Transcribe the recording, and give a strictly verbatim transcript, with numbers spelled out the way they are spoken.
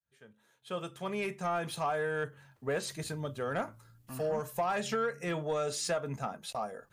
So the twenty-eight times higher risk is in Moderna. Mm-hmm. For Pfizer, it was seven times higher.